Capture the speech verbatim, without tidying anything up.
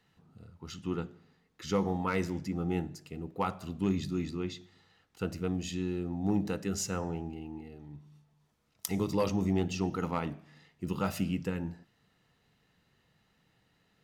com a estrutura que jogam mais ultimamente, que é no quatro dois dois dois, portanto tivemos muita atenção em, em, em controlar os movimentos de João Carvalho e do Rafi Guitane.